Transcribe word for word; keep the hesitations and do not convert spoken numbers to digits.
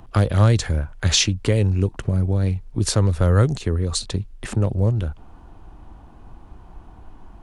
I eyed her as she again looked my way with some of her own curiosity, if not wonder.